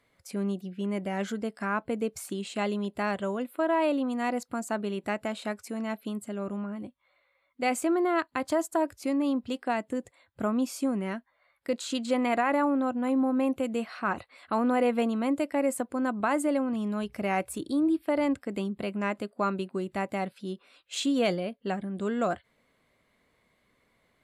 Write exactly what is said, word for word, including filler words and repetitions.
acțiunii divine de a judeca, a pedepsi și a limita răul fără a elimina responsabilitatea și acțiunea ființelor umane. De asemenea, această acțiune implică atât promisiunea, cât și generarea unor noi momente de har, a unor evenimente care să pună bazele unei noi creații, indiferent cât de impregnate cu ambiguitate ar fi și ele la rândul lor.